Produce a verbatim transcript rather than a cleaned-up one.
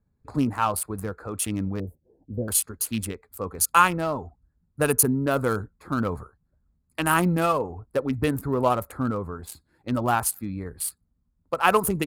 clean house with their coaching and with their strategic focus. I know that it's another turnover. And I know that we've been through a lot of turnovers in the last few years. But I don't think that